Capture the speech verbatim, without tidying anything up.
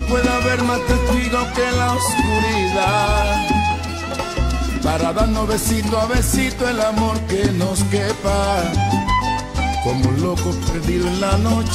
Puede haber más testigos que la oscuridad, para darnos besito a besito el amor que nos quepa, como un loco perdido en la noche.